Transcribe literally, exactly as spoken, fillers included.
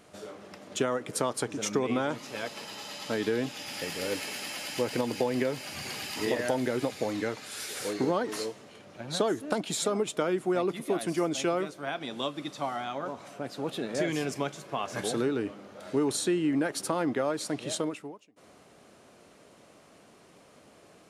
Jarrett, guitar tech extraordinaire. Tech. How you doing? Hey, good. Working on the Boingo. Yeah. A lot of bongos, not Boingo. Boingo right. Boingo. So, thank you so much, Dave. We thank are looking forward to enjoying the thank show. Thank you guys for having me. I love the Guitar Hour. Oh, thanks for watching it. Tune yes. in as much as possible. Absolutely. We will see you next time, guys. Thank yeah. you so much for watching.